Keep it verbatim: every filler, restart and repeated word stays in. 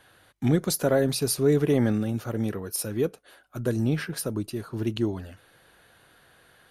Мы постараемся своевременно информировать Совет о дальнейших событиях в регионе.